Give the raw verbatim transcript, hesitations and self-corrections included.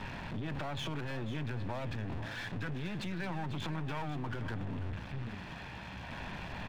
یہ تاثر ہے، یہ جذبات ہیں. جب یہ چیزیں ہوں تو سمجھ جاؤ وہ مکر کریں گے.